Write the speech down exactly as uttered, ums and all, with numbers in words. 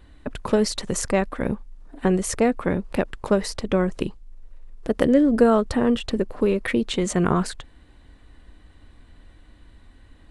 kept close to the Scarecrow, and the Scarecrow kept close to Dorothy. But the little girl turned to the queer creatures and asked,